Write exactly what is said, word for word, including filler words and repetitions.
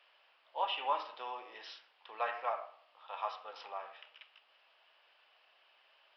All she wants to do is to light up her husband's life.